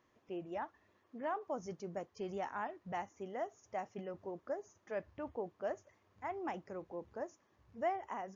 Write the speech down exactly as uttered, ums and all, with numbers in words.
bacteria. Gram-positive bacteria are Bacillus, Staphylococcus, Streptococcus and Micrococcus, whereas